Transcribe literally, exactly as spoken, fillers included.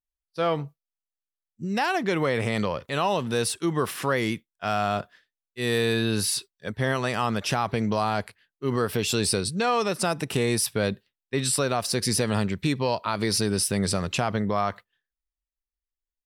So not a good way to handle it. In all of this, Uber Freight uh, is apparently on the chopping block. Uber officially says, no, that's not the case, but they just laid off six thousand seven hundred people. Obviously, this thing is on the chopping block.